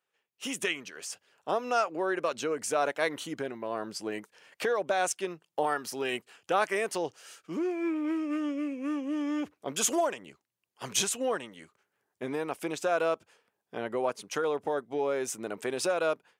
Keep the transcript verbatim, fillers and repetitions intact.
He's dangerous. I'm not worried about Joe Exotic. I can keep him at arm's length. Carol Baskin, arm's length. Doc Antle, ooh, I'm just warning you. I'm just warning you. And then I finish that up, and I go watch some Trailer Park Boys, and then I finish that up,